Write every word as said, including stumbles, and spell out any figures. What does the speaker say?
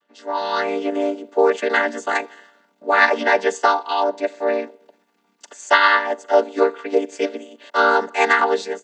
drawing and then your poetry, and I'm just like, wow, you know, I just saw all different sides of your creativity. Um, and I was just